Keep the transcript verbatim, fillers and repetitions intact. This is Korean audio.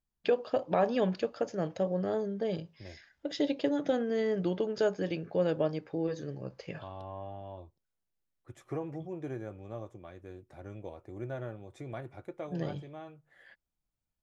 엄격하, 많이 엄격하진 않다고는 하는데, 네. 확실히 캐나다는 노동자들 인권을 많이 보호해주는 것 같아요. 아, 그쵸. 그런 부분들에 대한 문화가 좀 많이 다- 다른 것 같아요. 우리나라는 뭐 지금 많이 바뀌었다고는 네. 하지만